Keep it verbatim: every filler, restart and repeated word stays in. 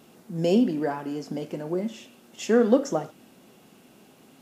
Maybe Rowdy is making a wish. It sure looks like it.